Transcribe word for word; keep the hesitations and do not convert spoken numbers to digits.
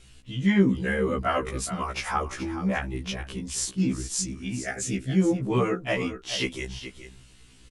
You know about as much how to manage a conspiracy as if you were a chicken.